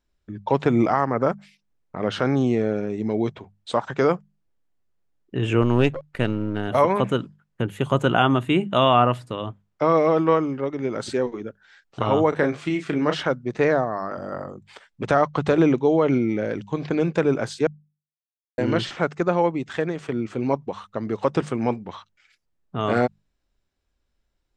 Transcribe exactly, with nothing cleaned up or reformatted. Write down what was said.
القاتل الأعمى ده علشان ي- يموته، صح كده؟ جون ويك كان في اه قاتل، كان في قاتل أعمى فيه، اه عرفته اه. اه اه اللي هو الراجل الآسيوي ده. اه فهو كان في في المشهد بتاع آه، بتاع القتال اللي جوه ال- الكونتيننتال الآسيوي، امم مشهد كده هو بيتخانق في ال- في المطبخ، كان بيقاتل في المطبخ. اه